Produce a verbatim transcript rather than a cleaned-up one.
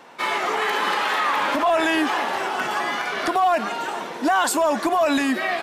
Come on, Lee. Come on. Last one. Come on, Lee.